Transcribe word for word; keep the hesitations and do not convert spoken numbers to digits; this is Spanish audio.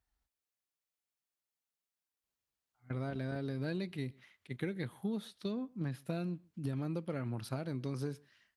A ver, dale, dale, dale, que, que creo que justo me están llamando para almorzar, entonces